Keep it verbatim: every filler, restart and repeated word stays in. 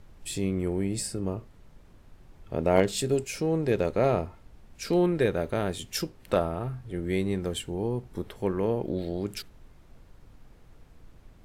징 요이스마. 아, 날씨도 추운데다가 추운데다가 아주 춥다. 위엔인 더쇼 부톨로 우우 춥